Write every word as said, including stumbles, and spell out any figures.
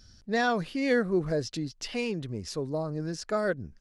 Now hear who has detained me so long in this garden.